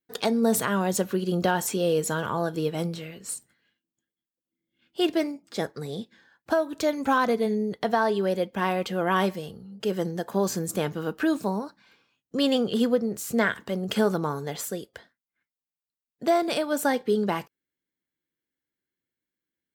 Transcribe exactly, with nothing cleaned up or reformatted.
endless hours of reading dossiers on all of the Avengers. He'd been gently poked and prodded and evaluated prior to arriving, given the Coulson stamp of approval, meaning he wouldn't snap and kill them all in their sleep. Then it was like being back.